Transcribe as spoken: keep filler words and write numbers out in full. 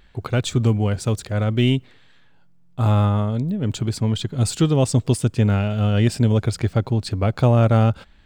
ku kratšiu dobu aj v Saudskej Arábii. A neviem, čo by som ešte... A študoval som v podstate na jesennej lekárskej fakulte bakalára.